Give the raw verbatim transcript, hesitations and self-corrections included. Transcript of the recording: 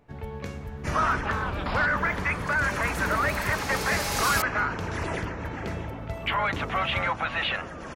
We're erecting barricades at the Lake's defense perimeter. Droids approaching your position.